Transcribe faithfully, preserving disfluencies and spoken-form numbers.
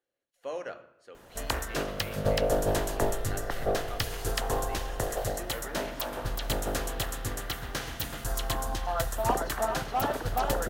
Photo. So P H A H A.